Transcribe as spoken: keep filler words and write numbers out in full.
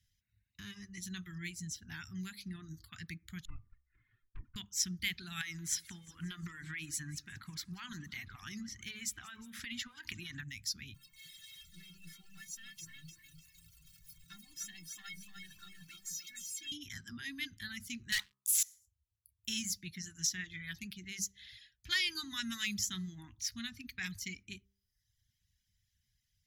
Uh, there's a number of reasons for that. I'm working on quite a big project. Got some deadlines for a number of reasons, but of course one of the deadlines is that I will finish work at the end of next week, ready for my surgery. I'm also finding that I'm a bit stressy at the moment, and I think that is because of the surgery. I think it is playing on my mind somewhat. When I think about it, it